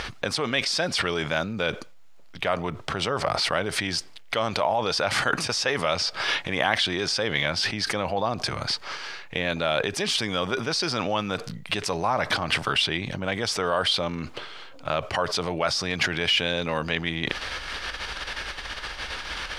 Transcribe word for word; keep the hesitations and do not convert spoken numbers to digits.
And so it makes sense, really, then, that God would preserve us, right? If he's gone to all this effort to save us, and he actually is saving us, he's going to hold on to us. And uh, it's interesting, though, th- this isn't one that gets a lot of controversy. I mean, I guess there are some uh, parts of a Wesleyan tradition, or maybe